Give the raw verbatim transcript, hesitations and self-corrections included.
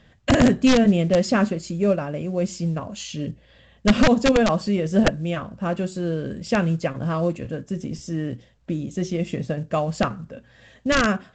第二年的下学期又来了一位新老师，然后这位老师也是很妙，他就是像你讲的，他会觉得自己是比这些学生高尚的。那